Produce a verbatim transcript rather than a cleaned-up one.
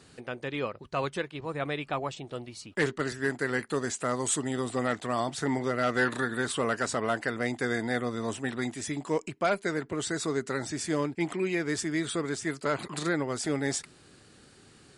Anterior. Gustavo Cherkis, Voz de América, Washington, D C El presidente electo de Estados Unidos, Donald Trump, se mudará de regreso a la Casa Blanca el veinte de enero de dos mil veinticinco y parte del proceso de transición incluye decidir sobre ciertas renovaciones